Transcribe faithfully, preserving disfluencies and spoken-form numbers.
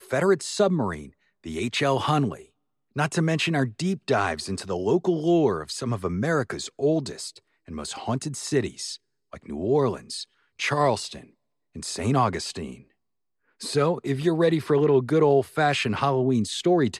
Confederate submarine, the H L Hunley, not to mention our deep dives into the local lore of some of America's oldest and most haunted cities, like New Orleans, Charleston, and Saint Augustine. So, if you're ready for a little good old-fashioned Halloween storytelling,